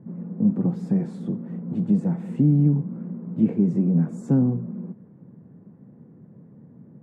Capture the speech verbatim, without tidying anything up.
um processo de desafio, de resignação,